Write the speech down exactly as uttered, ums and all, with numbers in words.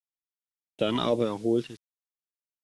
Dann aber erholte